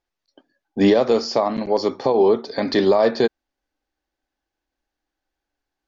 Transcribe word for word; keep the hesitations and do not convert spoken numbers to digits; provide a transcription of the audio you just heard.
The other son was a poet and delighted